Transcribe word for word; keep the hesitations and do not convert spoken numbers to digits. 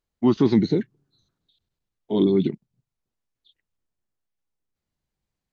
¿Gustos empezar o lo doy yo?